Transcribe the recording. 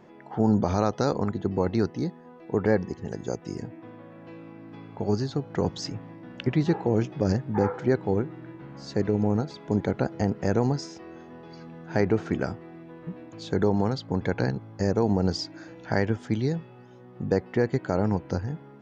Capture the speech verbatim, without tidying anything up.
खून बाहर आता है, उनकी जो बॉडी होती है वो रेड दिखने लग जाती है। Causes of dropsy, it is a caused by bacteria called Pseudomonas punctata and Aromonas hydrophila. Pseudomonas punctata and Aromonas hydrophila bacteria के कारण होता है।